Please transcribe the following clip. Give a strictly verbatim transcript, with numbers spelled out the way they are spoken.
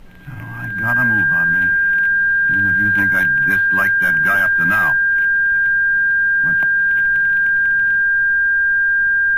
Oh, I got a move on me. Even if you think I dislike that guy up to now. What?